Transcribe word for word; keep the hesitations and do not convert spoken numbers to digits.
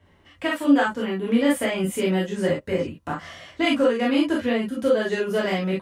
che ha fondato nel duemilasei insieme a Giuseppe Rippa. Lei in collegamento prima di tutto da Gerusalemme.